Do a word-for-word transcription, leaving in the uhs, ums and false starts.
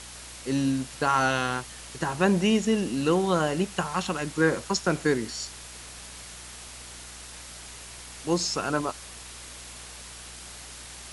ال- بتاع بتاع فان ديزل، اللي هو ليه بتاع عشر اجزاء، فاست اند فيريوس. بص انا